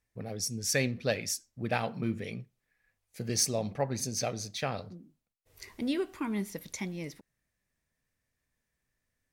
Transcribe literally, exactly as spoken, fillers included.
when I was in the same place without moving for this long, probably since I was a child. And you were Prime Minister for ten years.